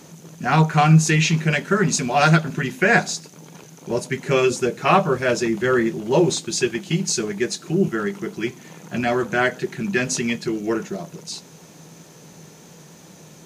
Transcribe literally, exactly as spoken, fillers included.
Now condensation can occur. And you say, well, that happened pretty fast. Well, it's because the copper has a very low specific heat, so it gets cooled very quickly, and now we're back to condensing into water droplets.